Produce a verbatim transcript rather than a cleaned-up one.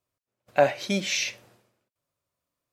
a hish